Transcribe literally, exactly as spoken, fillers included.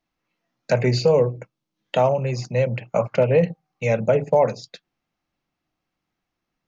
The resort town is named after a nearby forest.